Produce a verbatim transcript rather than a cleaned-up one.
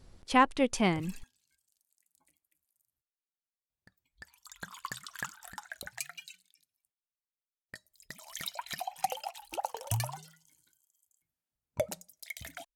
Chapter ten.